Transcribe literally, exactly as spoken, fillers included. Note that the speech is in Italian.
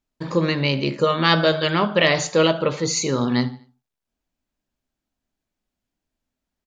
come medico, ma abbandonò presto la professione.